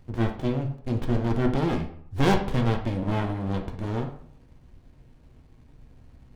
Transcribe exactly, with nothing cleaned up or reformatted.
drifting into another day. That cannot be where we want to go.